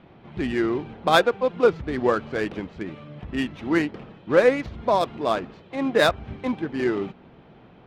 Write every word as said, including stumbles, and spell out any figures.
to you by the Publicity Works Agency. Each week, Ray spotlights in-depth interviews